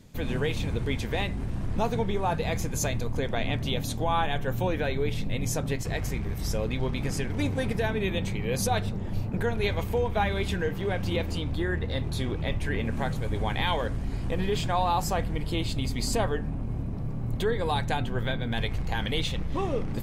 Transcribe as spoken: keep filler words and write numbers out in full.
For the duration of the breach event, nothing will be allowed to exit the site until cleared by M T F squad. After a full evaluation, any subjects exiting the facility will be considered lethally contaminated and treated as such. We currently have a full evaluation review M T F team geared into entry in approximately one hour. In addition, all outside communication needs to be severed during a lockdown to prevent memetic contamination.